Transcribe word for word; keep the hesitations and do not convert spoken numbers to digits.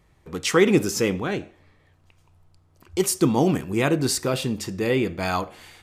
But trading is the same way. It's the moment. We had a discussion today about